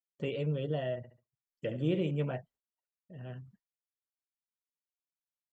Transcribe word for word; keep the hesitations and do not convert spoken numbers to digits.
Thì em nghĩ là trộm vía đi, nhưng mà à